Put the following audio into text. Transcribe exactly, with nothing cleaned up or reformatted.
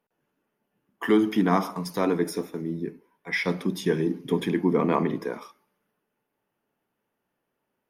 Claude Pinart installe avec sa famille à Château-Thierry, dont il est gouverneur militaire.